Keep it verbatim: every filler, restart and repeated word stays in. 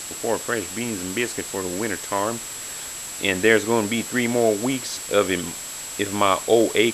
for fresh beans and biscuits for the winter time. And there's going to be three more weeks of him if my O A